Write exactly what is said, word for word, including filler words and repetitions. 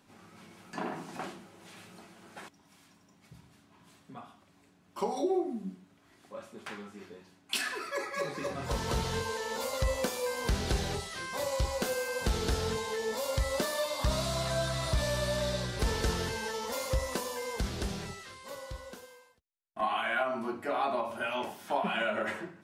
Mach. Komm! Ich weiß nicht, wo das hier geht. Muss ich machen. I am the god of hellfire.